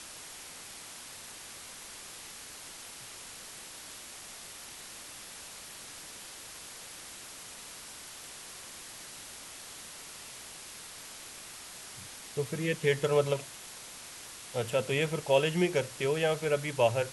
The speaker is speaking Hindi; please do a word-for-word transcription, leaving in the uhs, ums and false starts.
तो फिर ये थिएटर मतलब, अच्छा तो ये फिर कॉलेज में करते हो या फिर अभी बाहर